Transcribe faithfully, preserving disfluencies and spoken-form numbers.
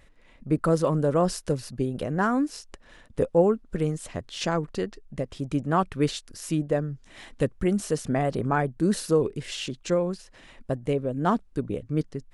because on the Rostovs being announced, the old prince had shouted that he did not wish to see them, that Princess Mary might do so if she chose, but they were not to be admitted